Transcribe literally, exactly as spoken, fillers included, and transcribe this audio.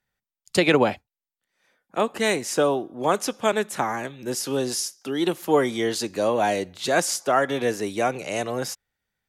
Take it away. Okay, so once upon a time, this was three to four years ago, I had just started as a young analyst